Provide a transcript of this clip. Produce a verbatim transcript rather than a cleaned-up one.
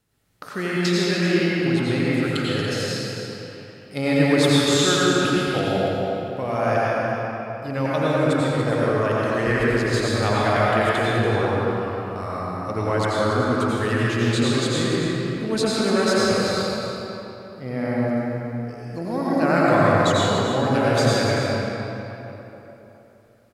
Creativity was made for kids, and it was for certain people, but, you know, other than those people that were like creative and somehow got gifted or uh, otherwise burdened with creative gene, so to speak, it wasn't for the rest of us. And the longer that I've gone on this world, the more that I've said,